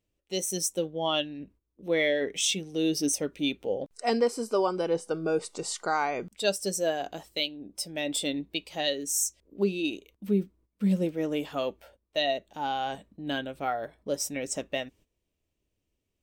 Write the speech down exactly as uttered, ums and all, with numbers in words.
this is the one where she loses her people. And this is the one that is the most described. Just as a, a thing to mention, because we we really, really hope that uh, none of our listeners have been.